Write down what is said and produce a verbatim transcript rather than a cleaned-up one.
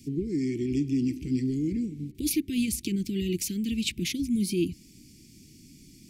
О другой религии никто не говорил. После поездки Анатолий Александрович пошел в музей.